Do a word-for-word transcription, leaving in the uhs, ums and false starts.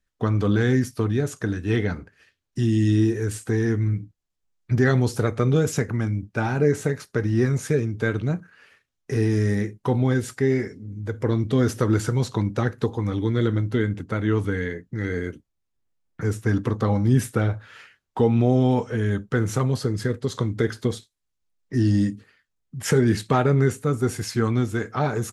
cuando lee historias que le llegan. Y este, mm, digamos, tratando de segmentar esa experiencia interna, eh, cómo es que de pronto establecemos contacto con algún elemento identitario de eh, este, el protagonista, cómo eh, pensamos en ciertos contextos y se disparan estas decisiones de, ah, es